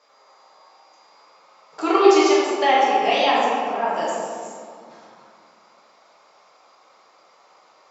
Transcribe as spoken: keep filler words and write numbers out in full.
Круче, чем, кстати, Гаязов Brothers.